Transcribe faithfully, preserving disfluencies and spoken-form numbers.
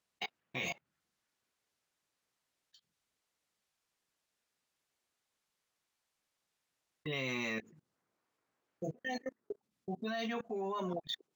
ええ。ええ。国内旅行国内旅行はもうし